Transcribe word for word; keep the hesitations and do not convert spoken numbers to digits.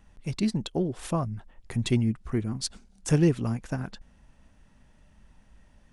"It isn't all fun," continued Prudence, "to live like that."